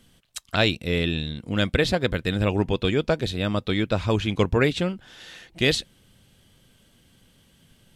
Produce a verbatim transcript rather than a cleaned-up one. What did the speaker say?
hay el, una empresa que pertenece al grupo Toyota que se llama Toyota Housing Corporation, que es